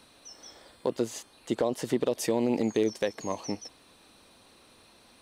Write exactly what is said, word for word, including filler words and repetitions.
oder die ganzen Vibrationen im Bild wegmachen.